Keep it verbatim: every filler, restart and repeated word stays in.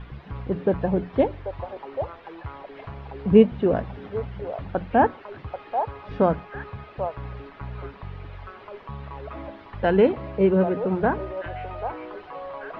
উত্তরটা হচ্ছে ভির্চুয়াল অর্থাৎ সৎ। তাহলে এইভাবে তোমরা